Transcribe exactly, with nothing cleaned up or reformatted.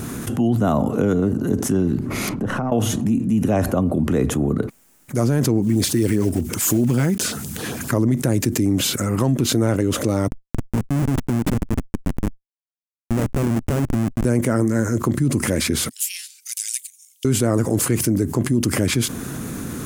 Nou, uh, het, uh, de chaos die, die dreigt dan compleet te worden. Daar zijn ze op het ministerie ook op voorbereid. Calamiteitenteams, uh, rampenscenario's klaar. Denk aan uh, computercrashes. Dusdanig ontwrichtende computercrashes.